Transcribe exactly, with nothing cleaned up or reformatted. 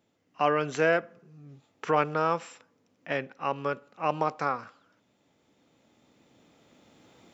Aurangzeb, Pranav and Amartya